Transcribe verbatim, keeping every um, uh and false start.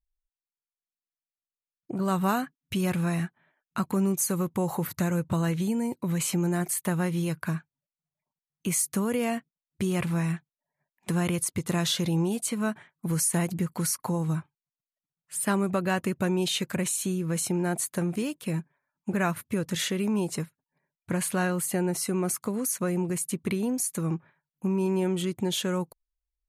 Глава первая. Окунуться в эпоху второй половины восемнадцатого века. История первая. Дворец Петра Шереметьева в усадьбе Кускова. Самый богатый помещик России в восемнадцатом веке, граф Петр Шереметьев, прославился на всю Москву своим гостеприимством, умением жить на широкую